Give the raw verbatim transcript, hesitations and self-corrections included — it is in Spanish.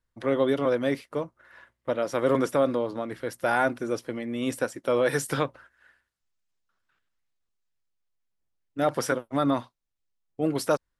compró el gobierno de México para saber dónde estaban los manifestantes, las feministas y todo esto. No, pues hermano, un gustazo.